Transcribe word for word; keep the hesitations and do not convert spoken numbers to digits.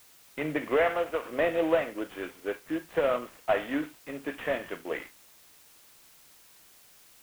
In the grammars of many languages, the two terms are used interchangeably.